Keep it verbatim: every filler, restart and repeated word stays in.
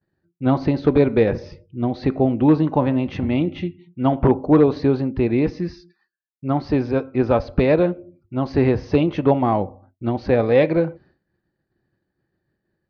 não se ensoberbece, não se conduz inconvenientemente, não procura os seus interesses, não se exaspera, não se ressente do mal, não se alegra,